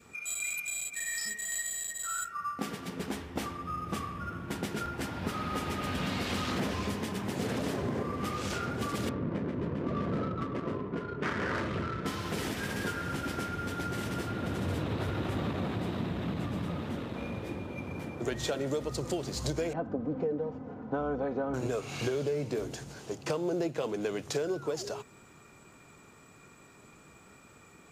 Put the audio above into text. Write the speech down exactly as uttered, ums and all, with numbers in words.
Red shiny robots of Fortis, do they have the weekend off? No, they don't. No, no, they don't. They come when they come in their eternal quest to